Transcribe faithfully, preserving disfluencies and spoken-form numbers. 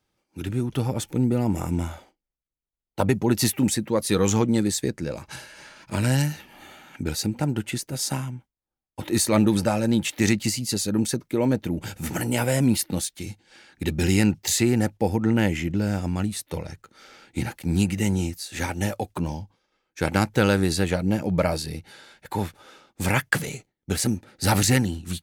Kdyby u toho aspoň byla máma. Ta by policistům situaci rozhodně vysvětlila. Ale byl jsem tam dočista sám. Od Islandu vzdálený čtyři tisíce sedm set kilometrů v mrňavé místnosti, kde byly jen tři nepohodlné židle a malý stolek. Jinak nikde nic, žádné okno, žádná televize, žádné obrazy. Jako v rakvi. Byl jsem zavřený,